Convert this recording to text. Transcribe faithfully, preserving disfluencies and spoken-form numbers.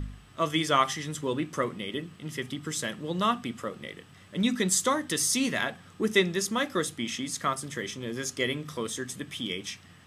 of these oxygens will be protonated and fifty percent will not be protonated. And you can start to see that within this microspecies concentration as it's getting closer to the pH